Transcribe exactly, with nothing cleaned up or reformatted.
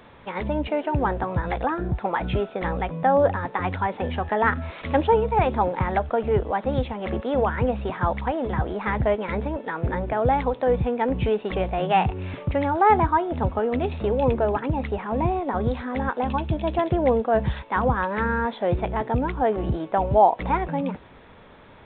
眼睛注重運動能力啦，同埋注視能力都啊大概成熟噶啦。咁所以咧，你同誒六個月或者以上嘅 B B 玩嘅時候，可以留意下佢眼睛能唔能夠咧好對稱咁注視住你嘅。仲有咧，你可以同佢用啲小玩具玩嘅時候咧，留意下啦，你可以咧將啲玩具打橫啊、垂直啊咁樣去移動喎，睇下佢眼